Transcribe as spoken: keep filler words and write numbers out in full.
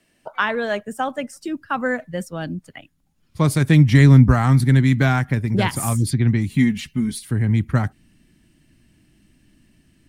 I really like the Celtics to cover this one tonight. Plus, I think Jaylen Brown's going to be back. I think that's yes. obviously going to be a huge boost for him. He practiced